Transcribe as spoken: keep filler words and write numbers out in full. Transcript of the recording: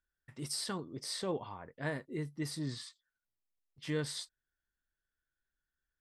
It's so it's so odd. Uh, it, this is just